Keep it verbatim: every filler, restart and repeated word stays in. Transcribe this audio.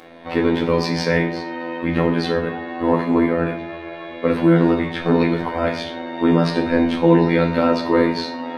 given to those he saves. We don't deserve it, nor can we earn it. But if we are to live eternally with Christ, we must depend totally on God's grace.